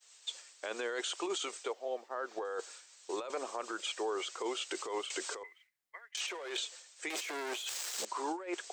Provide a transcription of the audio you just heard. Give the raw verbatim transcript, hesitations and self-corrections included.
And they're exclusive to Home Hardware, eleven hundred stores coast to coast to coast. Parts Choice features great